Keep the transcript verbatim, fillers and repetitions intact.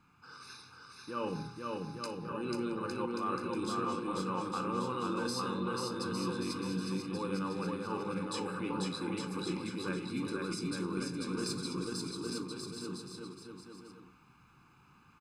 Yo, yo, yo, yo, really, really want to help a lot of producers. You know, I don't want to listen, listen to music more than I want to help them to create music for the people that you listen to, listen to, listen to, listen to, listen to, listen to.